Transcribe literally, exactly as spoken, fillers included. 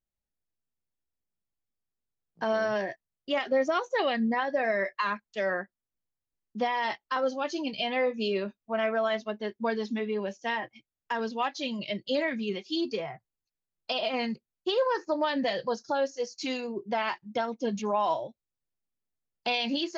Okay. Uh, yeah, there's also another actor that I was watching an interview when I realized what the, where this movie was set. I was watching an interview that he did, and he was the one that was closest to that Delta drawl. And he said